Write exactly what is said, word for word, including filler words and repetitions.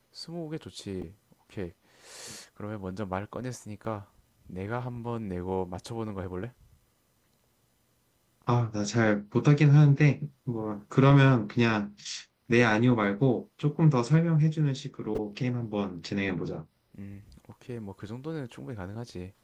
스무고개 좋지. 오케이. 그러면 먼저 말 꺼냈으니까 내가 한번 내고 맞춰보는 거 해볼래? 아, 나 잘 못하긴 하는데, 뭐, 그러면 그냥 네, 아니요 말고 조금 더 설명해주는 식으로 게임 한번 진행해보자. 음, 오케이. 뭐 그 정도는 충분히 가능하지.